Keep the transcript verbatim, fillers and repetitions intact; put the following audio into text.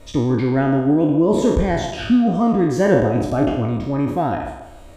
Storage around the world will surpass two hundred zettabytes by twenty twenty-five.